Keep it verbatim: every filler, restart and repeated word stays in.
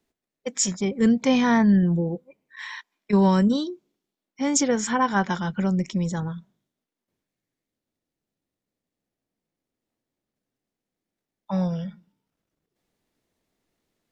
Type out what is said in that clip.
그치, 이제 은퇴한 뭐 요원이 현실에서 살아가다가 그런 느낌이잖아. 어,